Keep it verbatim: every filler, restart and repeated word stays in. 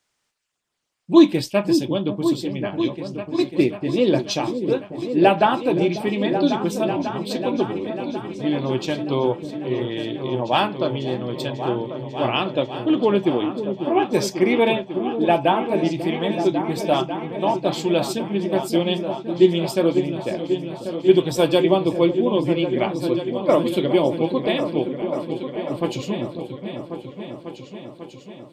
Voi che state seguendo questo seminario, mettete nella chat la data di riferimento di questa norma, secondo voi, millenovecentonovanta, millenovecentoquaranta, quello che volete voi. Provate a scrivere la data di riferimento di questa nota sulla semplificazione del Ministero dell'Interno. Vedo che sta già arrivando qualcuno, vi ringrazio, però visto che abbiamo poco tempo, lo faccio subito.